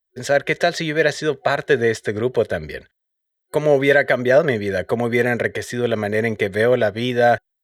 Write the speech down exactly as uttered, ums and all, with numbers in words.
Pensar qué tal si yo hubiera sido parte de este grupo también. ¿Cómo hubiera cambiado mi vida? ¿Cómo hubiera enriquecido la manera en que veo la vida?